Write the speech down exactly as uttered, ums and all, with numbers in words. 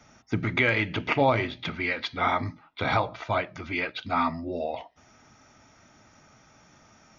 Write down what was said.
The brigade deployed to Vietnam to help fight the Vietnam War.